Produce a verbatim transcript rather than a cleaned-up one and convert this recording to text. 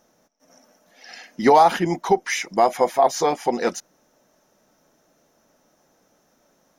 Joachim Kupsch war Verfasser von Erzählungen